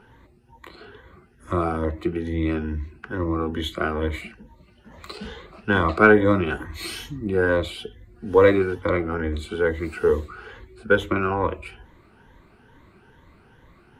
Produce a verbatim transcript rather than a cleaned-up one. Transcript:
uh, activity and everyone will be stylish. Now, Patagonia. Yes, what I did with Patagonia, this is actually true. It's the best of my knowledge.